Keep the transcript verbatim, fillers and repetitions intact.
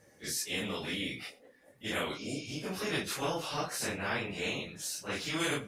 who's in the league, you know, he, he completed twelve hucks in nine games. Like, he would have